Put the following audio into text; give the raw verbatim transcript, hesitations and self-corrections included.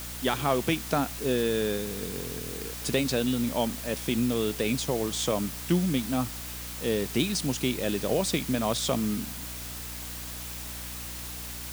Jeg har jo bedt dig øh, til dagens anledning om at finde noget dancehall, som du mener øh, dels måske er lidt overset, men også som